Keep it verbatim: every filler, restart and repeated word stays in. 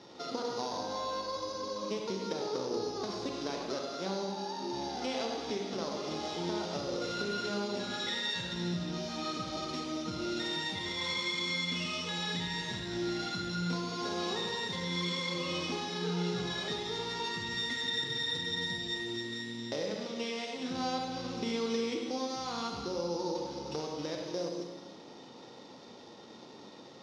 Quan họ nghe tiếng đàn đầu ta xích lại gần nhau, nghe ấm tiếng lòng ta ở bên nhau. Em nghe anh hát điều lý qua cầu một lẹt đâm